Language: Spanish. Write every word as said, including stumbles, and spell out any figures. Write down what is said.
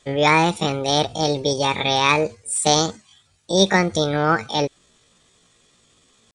volvió a defender el Villarreal C y continuó el